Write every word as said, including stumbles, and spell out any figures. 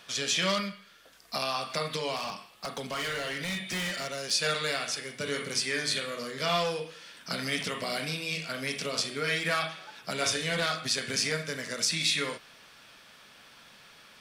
Asociación, a, tanto a, a compañero de gabinete, agradecerle al secretario de Presidencia, Alberto Delgado, al ministro Paganini, al ministro da Silveira, a la señora vicepresidenta en ejercicio,